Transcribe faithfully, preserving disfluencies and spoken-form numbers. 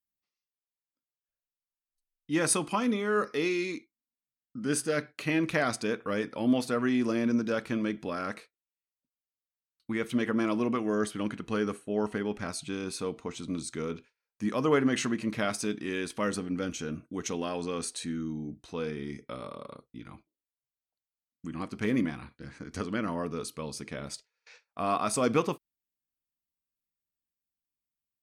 Yeah, so Pioneer, a this deck can cast it, right? Almost every land in the deck can make black. We have to make our mana a little bit worse. We don't get to play the four Fabled Passages, so push isn't as good. The other way to make sure we can cast it is Fires of Invention, which allows us to play, uh, you know, we don't have to pay any mana. It doesn't matter how hard the spell is to cast. Uh, so I built a